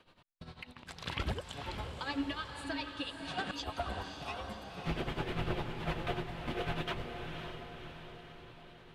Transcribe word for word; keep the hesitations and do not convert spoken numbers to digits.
I'm not psychic.